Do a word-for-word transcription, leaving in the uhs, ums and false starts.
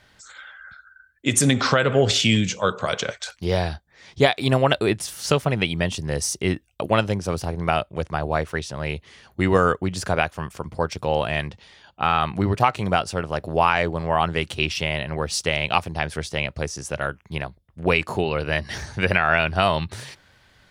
It's an incredible, huge art project. Yeah. Yeah. You know, one, it's so funny that you mentioned this. It, one of the things I was talking about with my wife recently, we were, we just got back from, from Portugal, and um, we were talking about sort of like why when we're on vacation and we're staying, oftentimes we're staying at places that are, you know, way cooler than, than our own home.